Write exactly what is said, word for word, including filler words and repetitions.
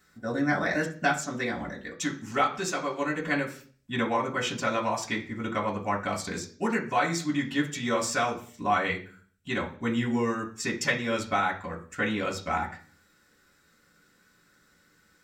building that way. That's, that's something I want to do. To wrap this up, I wanted to kind of, you know, one of the questions I love asking people to come on the podcast is, what advice would you give to yourself, like, you know, when you were, say, ten years back or twenty years back?